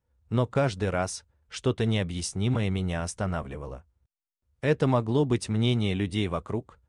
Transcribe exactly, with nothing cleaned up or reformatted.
Но каждый раз что-то необъяснимое меня останавливало. Это могло быть мнение людей вокруг,